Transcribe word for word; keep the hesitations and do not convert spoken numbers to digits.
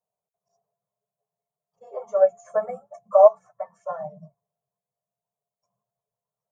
He enjoyed swimming, golf and flying.